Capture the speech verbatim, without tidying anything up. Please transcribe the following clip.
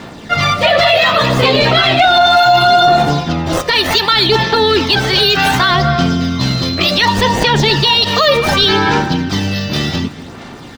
Пускай зима лютует злится, придется все же ей уйти.